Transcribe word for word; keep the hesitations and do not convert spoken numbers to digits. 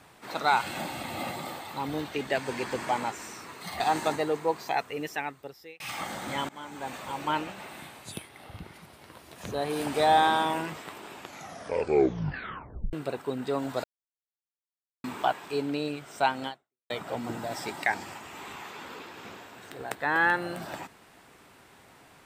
cerah namun tidak begitu panas. Keadaan Pantai Lubuk saat ini sangat bersih, nyaman dan aman, sehingga berkunjung ber tempat ini sangat rekomendasikan. Silakan